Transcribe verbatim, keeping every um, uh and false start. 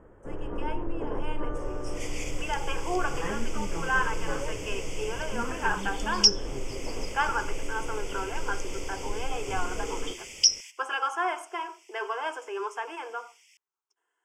¿Qué hay? Mira, Génesis. Mira, te juro que yo no estoy con fulana, que no sé qué. Y yo le digo, mira, Tata, cálmate, que eso no son mis problemas. Si tú estás con ella o no estás con ella. Pues la cosa es que, después de eso, seguimos saliendo.